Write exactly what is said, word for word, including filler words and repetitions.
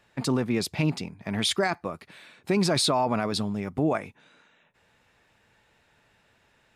Aunt Olivia's painting and her scrapbook, things I saw when I was only a boy.